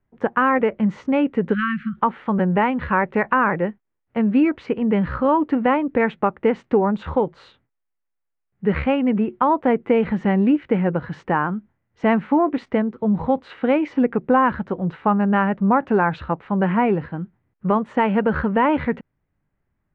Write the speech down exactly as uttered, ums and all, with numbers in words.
op de aarde en sneed de druiven af van den wijngaard der aarde, en wierp ze in den grote wijnpersbak des toorns Gods. Degenen die altijd tegen zijn liefde hebben gestaan, zijn voorbestemd om Gods vreselijke plagen te ontvangen na het martelaarschap van de heiligen, want zij hebben geweigerd